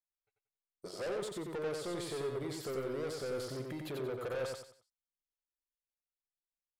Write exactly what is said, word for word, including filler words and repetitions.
За узкой полосой серебристого леса ослепительно красный